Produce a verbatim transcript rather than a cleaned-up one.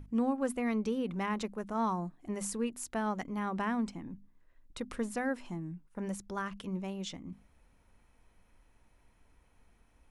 Nor was there indeed magic withal in the sweet spell that now bound him, to preserve him from this black invasion.